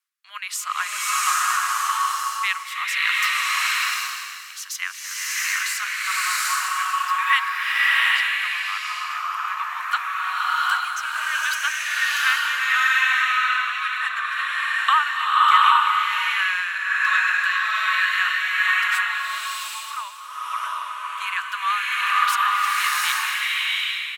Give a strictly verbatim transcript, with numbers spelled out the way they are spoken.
monissa aika perusasiat, missä selkeästi, joissa tavallaan on yhden, tavallaan aika monta muutakin siitä ryhmästä löytyy. Ja mä luin yhden tämmöisen artikkelin toimittajan ja Uro on kirjoittama artikkeli, jossa hän mietti